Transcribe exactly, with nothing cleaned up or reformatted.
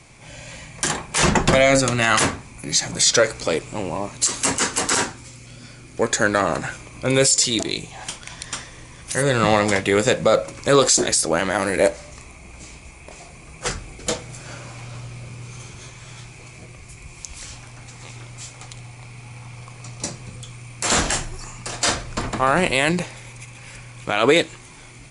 But as of now, I just have the strike plate unlocked or turned on. And this T V. I really don't know what I'm going to do with it, but it looks nice the way I mounted it. Alright, and that'll be it.